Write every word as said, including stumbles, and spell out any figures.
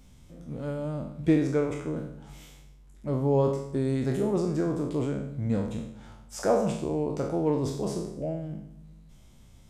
э, перец горошковый. Вот. И таким образом делают его тоже мелким. Сказано, что такого рода способ, он